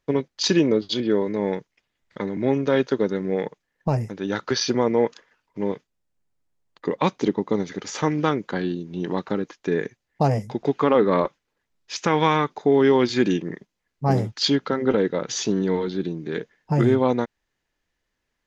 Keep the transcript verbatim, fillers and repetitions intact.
その地理の授業の、あの問題とかでも、はい。なんで屋久島の、この、これ合ってるか分かんないですけど、さん段階に分かれてて、はい。ここからが、下は広葉樹林、あのはい。中間ぐらいが針葉樹林で、はい。上はな